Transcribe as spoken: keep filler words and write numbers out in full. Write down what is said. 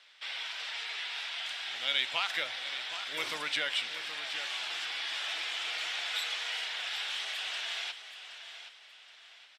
And then Ibaka with the rejection. With the rejection.